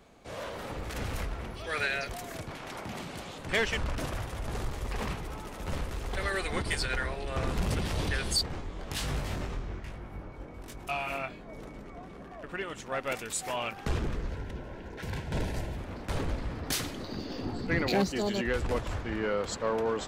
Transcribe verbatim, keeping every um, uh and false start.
Where are they at? Parachute! Tell me where the Wookiees at, or I'll, uh, kids. Uh... They're pretty much right by their spawn. Speaking of Wookiees, did you guys watch the, uh, Star Wars